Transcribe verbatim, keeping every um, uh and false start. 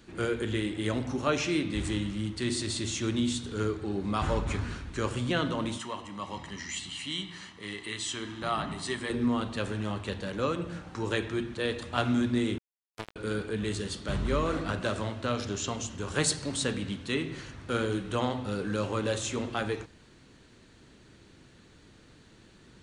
euh, les, et encourager des velléités sécessionnistes euh, au Maroc que rien dans l'histoire du Maroc ne justifie, et, et cela, les événements intervenus en Catalogne pourraient peut-être amener euh, les Espagnols à davantage de sens de responsabilité euh, dans euh, leur relation avec